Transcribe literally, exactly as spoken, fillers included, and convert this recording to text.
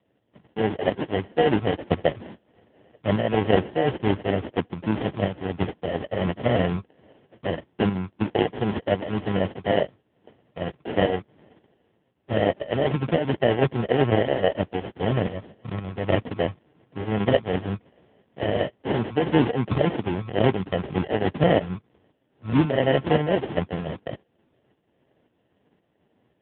is actually thirty hertz per phase. And that is a first refresh that the decent macro display and can uh, in the absence of anything else to pay. Uh, so, uh, and as you can tell just by looking over uh, at this screen, uh, I'm going to go back to the, the Zoom that version, uh, since this is intensity, light intensity over time, you might actually notice something like that.